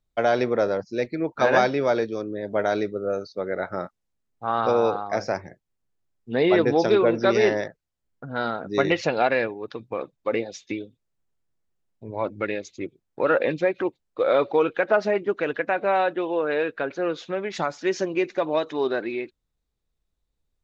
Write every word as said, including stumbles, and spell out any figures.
बड़ाली brothers, लेकिन वो है ना? कव्वाली वाले जोन में है, बड़ाली ब्रदर्स वगैरह, हाँ। तो हाँ। ऐसा है। नहीं पंडित वो भी शंकर उनका जी भी। हैं। हाँ जी। पंडित संगारे है, वो तो ब- बड़ी हस्ती है। बहुत बड़ी हस्ती है। और इनफैक्ट कोलकाता साइड, जो कलकत्ता का जो वो है कल्चर, उसमें भी शास्त्रीय संगीत का बहुत वो उधर ही है।